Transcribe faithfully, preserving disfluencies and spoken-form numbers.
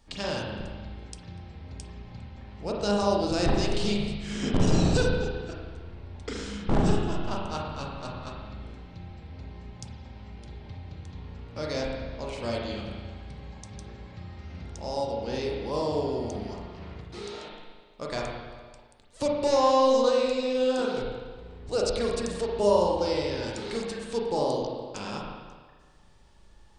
Ken. What the hell was I thinking? Okay, I'll just ride you. All the way, whoa. Okay. Football land! Let's go through football land! Go through football. Ah.